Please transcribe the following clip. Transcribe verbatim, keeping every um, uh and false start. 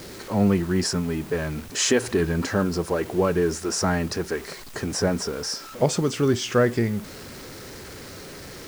only recently been shifted in terms of like what is the scientific consensus. Also, what's really striking